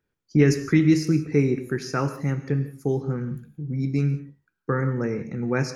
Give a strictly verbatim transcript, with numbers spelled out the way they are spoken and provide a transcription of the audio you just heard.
He has previously played for Southampton, Fulham, Reading, Burnley and West